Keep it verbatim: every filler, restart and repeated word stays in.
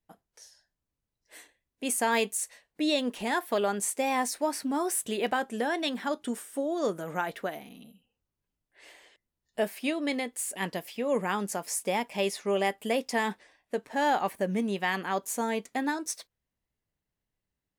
Besides, being careful on stairs was mostly about learning how to fall the right way. A few minutes and a few rounds of staircase roulette later, the purr of the minivan outside announced